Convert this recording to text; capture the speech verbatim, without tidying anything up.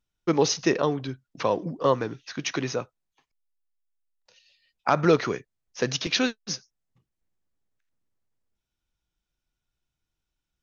Tu peux m'en citer un ou deux. Enfin, ou un même. Est-ce que tu connais ça? A-Block, ouais. Ça te dit quelque chose?